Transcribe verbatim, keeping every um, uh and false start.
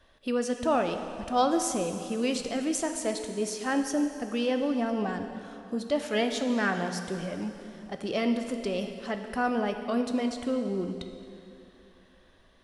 He was a Tory, but all the same he wished every success to this handsome, agreeable young man, whose deferential manners to him, at the end of the day, had come like ointment to a wound.